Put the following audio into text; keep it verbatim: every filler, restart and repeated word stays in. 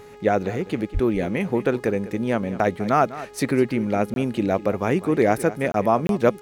याद रहे कि विक्टोरिया में होटल करेंतिनिया में तैनात सिक्योरिटी मुलाजमीन की लापरवाही को रियासत में अवामी रब्त